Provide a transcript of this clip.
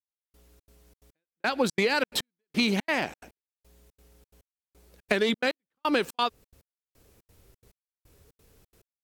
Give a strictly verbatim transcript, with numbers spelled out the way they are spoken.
That was the attitude that he had. And he made a comment, Father,